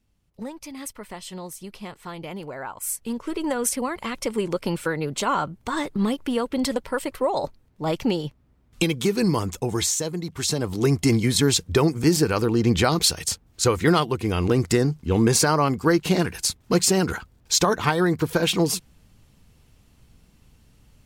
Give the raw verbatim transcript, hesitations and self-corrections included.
LinkedIn has professionals you can't find anywhere else, including those who aren't actively looking for a new job, but might be open to the perfect role, like me. In a given month, over seventy percent of LinkedIn users don't visit other leading job sites. So if you're not looking on LinkedIn, you'll miss out on great candidates, like Sandra. Start hiring professionals.